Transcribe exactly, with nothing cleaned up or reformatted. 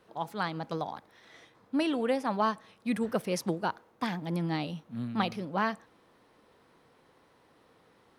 ออฟไลน์มาตลอดไม่รู้ด้วยซ้ำว่า YouTube กับ Facebook อ่ะต่างกันยังไงหมายถึงว่า